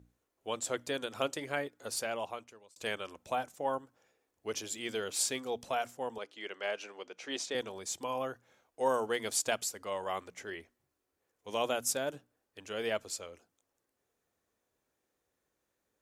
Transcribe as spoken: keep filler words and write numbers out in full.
Once hooked in at hunting height, a saddle hunter will stand on a platform, which is either a single platform like you'd imagine with a tree stand, only smaller, or a ring of steps that go around the tree. With all that said, enjoy the episode.